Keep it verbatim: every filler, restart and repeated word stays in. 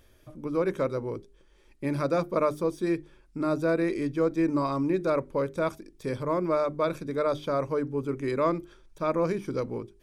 گزارش کرده بود. این هدف بر اساس نظر ایجاد ناامنی در پایتخت تهران و برخی دیگر از شهرهای بزرگ ایران طراحی شده بود.